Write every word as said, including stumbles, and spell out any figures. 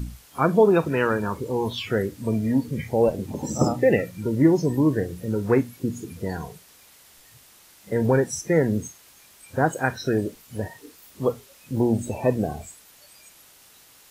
I'm holding up an arrow right now to illustrate when you control it and spin it, the wheels are moving and the weight keeps it down. And when it spins, that's actually the, what moves the head mass.